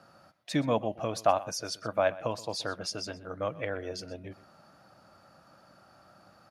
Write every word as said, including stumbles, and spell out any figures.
Two mobile post offices provide postal services in remote areas in the New